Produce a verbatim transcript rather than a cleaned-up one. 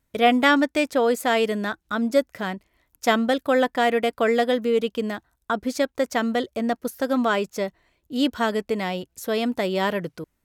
രണ്ടാമത്തെ ചോയ്സായിരുന്ന അംജദ് ഖാൻ, ചമ്പൽ കൊള്ളക്കാരുടെ കൊള്ളകൾ വിവരിക്കുന്ന അഭിഷപ്ത ചമ്പൽ എന്ന പുസ്തകം വായിച്ച് ഈ ഭാഗത്തിനായി സ്വയം തയ്യാറെടുത്തു.